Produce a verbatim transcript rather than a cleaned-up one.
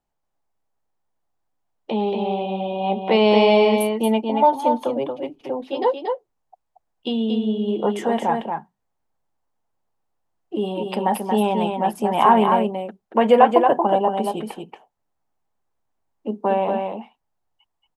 Eh, pues tiene como ciento veintiuno gigas y ocho de RAM. ¿Y qué más tiene? ¿Qué más tiene? Ah, viene. Pues yo la compré con el lapicito. Y pues